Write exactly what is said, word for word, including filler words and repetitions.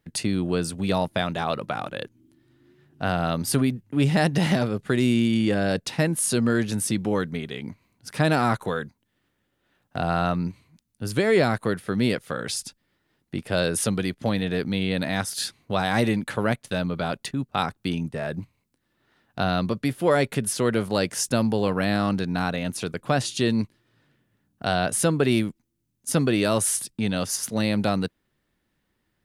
two was we all found out about it. Um, so we we had to have a pretty uh, tense emergency board meeting. It was kind of awkward. Um, it was very awkward for me at first because somebody pointed at me and asked why I didn't correct them about Tupac being dead. Um, but before I could sort of like stumble around and not answer the question, uh, somebody somebody else, you know, slammed on the